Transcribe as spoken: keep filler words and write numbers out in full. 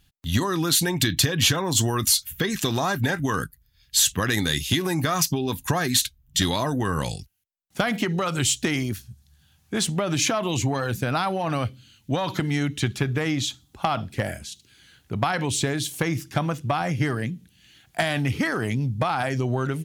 You're listening to Ted Shuttlesworth's Faith Alive Network, spreading the healing gospel of Christ to our world. Thank you, Brother Steve. This is Brother Shuttlesworth, and I want to welcome you to today's podcast. The Bible says, faith cometh by hearing, and hearing by the word of